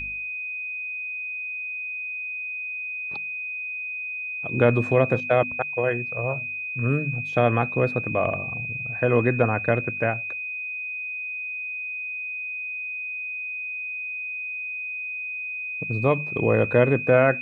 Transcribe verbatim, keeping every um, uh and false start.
جاد فور هتشتغل معاك كويس، اه. امم هتشتغل معاك كويس وهتبقى حلوة جدا على الكارت بتاعك. بالظبط، والكارت بتاعك